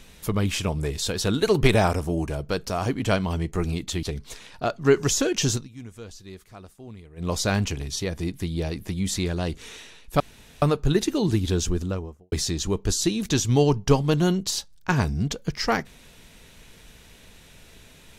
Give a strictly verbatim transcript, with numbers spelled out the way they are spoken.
information on this, so it's a little bit out of order, but uh, I hope you don't mind me bringing it to you. Uh, re researchers at the University of California in Los Angeles, yeah, the the, uh, the U C L A, found that political leaders with lower voices were perceived as more dominant and attractive.